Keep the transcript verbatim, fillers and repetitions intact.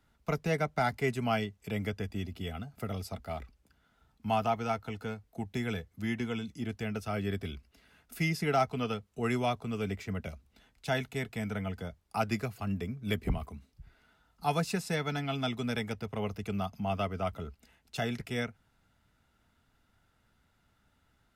പ്രത്യേക പാക്കേജുമായി രംഗത്തെത്തിയിരിക്കുകയാണ് ഫെഡറൽ സർക്കാർ. മാതാപിതാക്കൾക്ക് കുട്ടികളെ വീടുകളിൽ ഇരുത്തേണ്ട സാഹചര്യത്തിൽ ഫീസ് ഈടാക്കുന്നത് ഒഴിവാക്കുന്നത് ലക്ഷ്യമിട്ട് ചൈൽഡ് കെയർ കേന്ദ്രങ്ങൾക്ക് അധിക ഫണ്ടിംഗ് ലഭ്യമാക്കും. അവശ്യ സേവനങ്ങൾ നൽകുന്ന രംഗത്ത് പ്രവർത്തിക്കുന്ന മാതാപിതാക്കൾ ചൈൽഡ് കെയർ